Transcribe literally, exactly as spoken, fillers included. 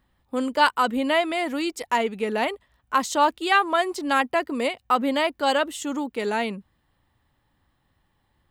हुनका अभिनय मे रूचि आबि गेलनि आ शौकिया मंच नाटक मे अभिनय करब शुरू कयलनि।